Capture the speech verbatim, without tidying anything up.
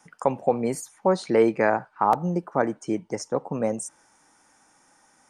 Kompromissvorschläge haben die Qualität des Dokuments